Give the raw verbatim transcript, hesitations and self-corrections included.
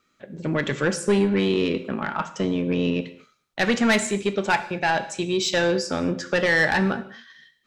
the more diversely you read, the more often you read. Every time I see people talking about T V shows on Twitter, I'm